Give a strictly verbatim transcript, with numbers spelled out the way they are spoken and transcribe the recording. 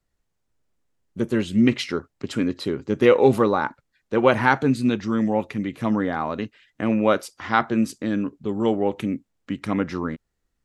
that there's mixture between the two, that they overlap, that what happens in the dream world can become reality, and what happens in the real world can become a dream.